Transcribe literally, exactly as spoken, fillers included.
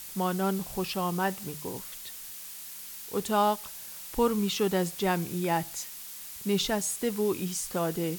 مانان خوش آمد می گفت. اتاق پر می شد از جمعیت، نشسته و ایستاده،